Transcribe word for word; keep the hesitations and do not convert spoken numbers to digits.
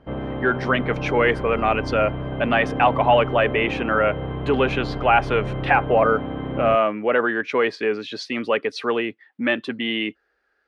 your drink of choice, whether or not it's a, a nice alcoholic libation or a delicious glass of tap water, um, whatever your choice is. It just seems like it's really meant to be